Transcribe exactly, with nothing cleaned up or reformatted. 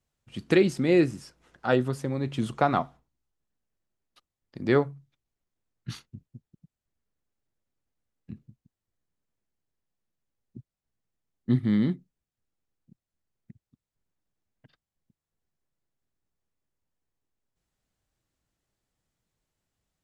de três meses, aí você monetiza o canal, entendeu? Uhum.